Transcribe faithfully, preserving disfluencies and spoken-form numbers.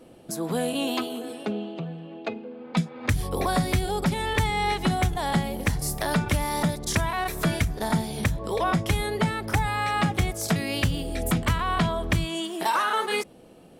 away. Well, you can live your life stuck at a traffic light, walking down crowded streets. I'll be, I'll be